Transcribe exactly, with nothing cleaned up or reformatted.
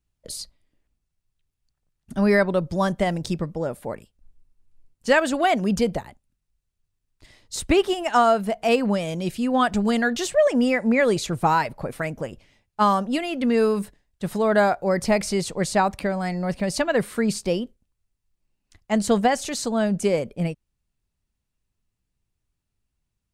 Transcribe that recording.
And we were able to blunt them and keep her below forty. So that was a win. We did that. Speaking of a win, if you want to win or just really mere, merely survive, quite frankly, um, you need to move to Florida or Texas or South Carolina, North Carolina, some other free state. And Sylvester Stallone did in a